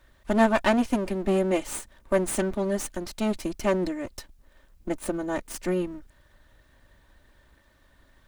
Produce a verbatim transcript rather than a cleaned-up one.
for never anything can be amiss when simpleness and duty tender it. Midsummer Night's Dream.